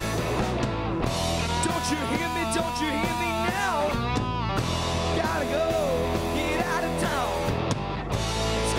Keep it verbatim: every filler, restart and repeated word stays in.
Don't you hear me? Don't you hear me now? Gotta go, get out of town. It's